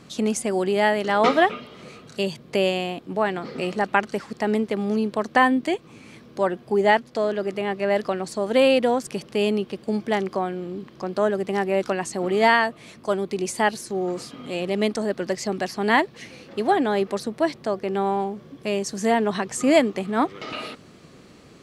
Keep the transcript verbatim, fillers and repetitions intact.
higiene y seguridad de la obra. Este, bueno, es la parte justamente muy importante por cuidar todo lo que tenga que ver con los obreros, que estén y que cumplan con, con todo lo que tenga que ver con la seguridad, con utilizar sus eh, elementos de protección personal y bueno, y por supuesto que no eh, sucedan los accidentes, ¿no?